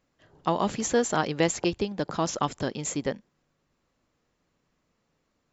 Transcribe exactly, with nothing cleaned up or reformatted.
our officers are investigating the cause of the incident